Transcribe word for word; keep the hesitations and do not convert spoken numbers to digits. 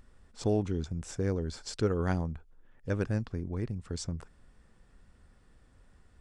Soldiers and sailors stood around, evidently waiting for something.